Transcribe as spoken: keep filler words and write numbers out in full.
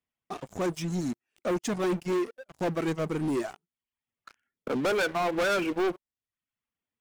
خواجهی ئەو چ ڕەنگی خۆ بەڕێوەبر نییە؟ بەڵێ ماوەیەش بوو